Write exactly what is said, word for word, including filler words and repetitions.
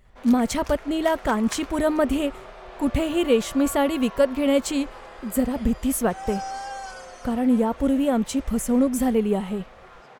माझ्या पत्नीला कांचीपुरममध्ये कुठेही रेशमी साडी विकत घेण्याची जरा भीतीच वाटते, कारण यापूर्वी आमची फसवणूक झालेली आहे.